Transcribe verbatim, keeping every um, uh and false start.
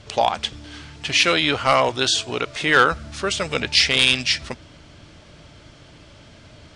plot. To show you how this would appear, first I'm going to change from